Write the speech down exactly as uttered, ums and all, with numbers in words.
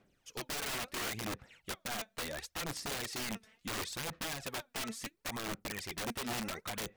operaatioihin ja päättäjäistanssiaisiin, joissa he pääsevät tanssittamaan presidentin Linnan kadettia